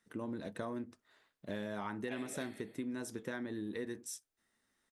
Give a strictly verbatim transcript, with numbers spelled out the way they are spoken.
لهم الاكونت. عندنا مثلا في التيم ناس بتعمل الايديتس،